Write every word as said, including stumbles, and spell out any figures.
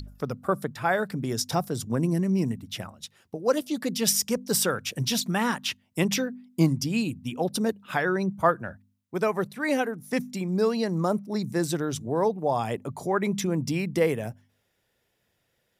For the perfect hire can be as tough as winning an immunity challenge. But what if you could just skip the search and just match? Enter Indeed, the ultimate hiring partner. With over three hundred fifty million monthly visitors worldwide, according to Indeed data,